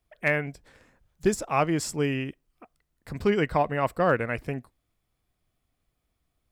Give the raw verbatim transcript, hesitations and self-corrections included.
And this obviously completely caught me off guard. And I think